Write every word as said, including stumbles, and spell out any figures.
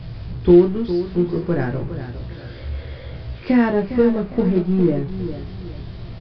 Todos incorporaram. Cara, foi uma correria.